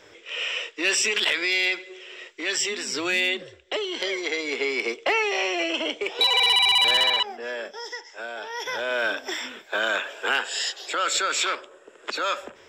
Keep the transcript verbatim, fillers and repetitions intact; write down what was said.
ياسير الحبيب ياسير الزوين اي هي هي هي هي ها ها ها ها شوف شوف شوف شوف